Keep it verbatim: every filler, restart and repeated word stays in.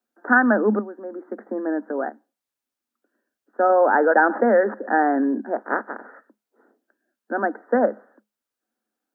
time my Uber was maybe sixteen minutes away. So I go downstairs and I ask. And I'm like, sis,